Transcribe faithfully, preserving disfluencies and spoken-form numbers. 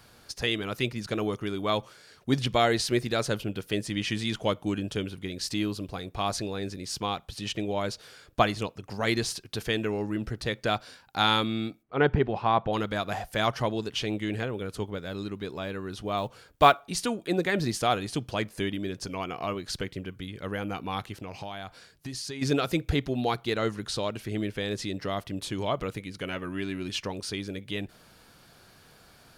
team, and I think he's going to work really well with Jabari Smith. He does have some defensive issues. He is quite good in terms of getting steals and playing passing lanes, and he's smart positioning-wise, but he's not the greatest defender or rim protector. Um, I know people harp on about the foul trouble that Şengün had. We're going to talk about that a little bit later as well. But he's still, in the games that he started, he still played thirty minutes a night. And I would expect him to be around that mark, if not higher, this season. I think people might get overexcited for him in fantasy and draft him too high, but I think he's going to have a really, really strong season again.